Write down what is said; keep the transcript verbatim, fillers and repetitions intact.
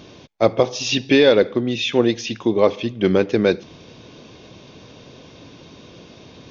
A participé à la commission lexicographique de mathématiques.